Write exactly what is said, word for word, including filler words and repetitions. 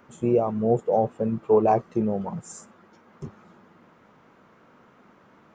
three are most often prolactinomas.